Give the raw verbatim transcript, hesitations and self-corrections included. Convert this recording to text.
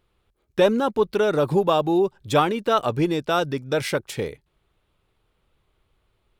તેમના પુત્ર રઘુ બાબુ જાણીતા અભિનેતા દિગ્દર્શક છે.